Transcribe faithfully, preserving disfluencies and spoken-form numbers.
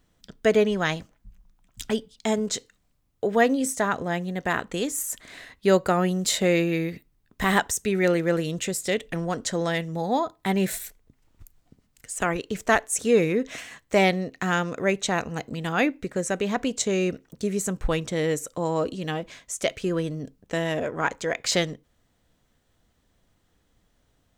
But anyway, I, and when you start learning about this, you're going to perhaps be really, really interested and want to learn more. And if, sorry, if that's you, then um, reach out and let me know, because I'll be happy to give you some pointers or, you know, step you in the right direction.